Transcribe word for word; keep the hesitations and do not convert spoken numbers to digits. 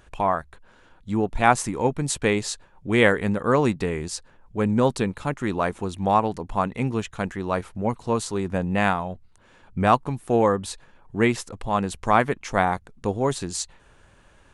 Park. You will pass the open space where, in the early days, when Milton country life was modeled upon English country life more closely than now, Malcolm Forbes raced upon his private track the horses